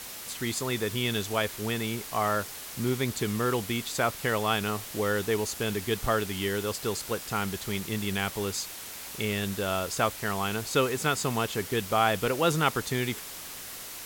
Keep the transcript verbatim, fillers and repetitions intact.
recently that he and his wife Winnie are moving to Myrtle Beach, South Carolina, where they will spend a good part of the year. They'll still split time between Indianapolis and uh, South Carolina. So it's not so much a goodbye, but it was an opportunity